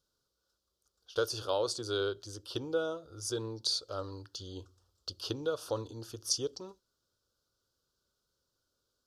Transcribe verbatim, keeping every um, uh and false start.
stellt sich raus, diese, diese Kinder sind ähm, die, die Kinder von Infizierten.